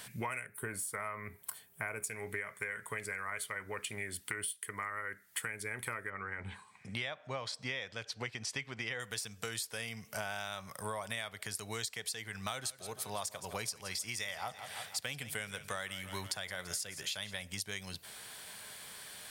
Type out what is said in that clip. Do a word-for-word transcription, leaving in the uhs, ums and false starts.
Why not? Because um, Adderton will be up there at Queensland Raceway watching his Boost Camaro Trans Am car going around. Yep. Well, yeah. Let's we can stick with the Erebus and Boost theme um, right now, because the worst kept secret in motorsport for the last couple of weeks at least is out. It's been confirmed that Brody will take over the seat that Shane Van Gisbergen was